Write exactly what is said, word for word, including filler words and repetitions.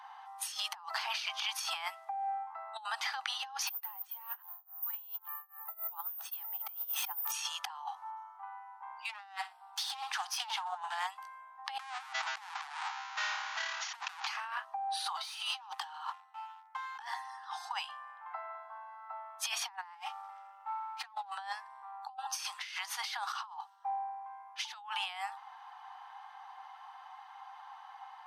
祈祷开始之前，我们特别邀请大家为王姐妹的意向祈祷，愿天主借着我们被赐给他所需要的恩惠。接下来，让我们恭请十字圣号，收敛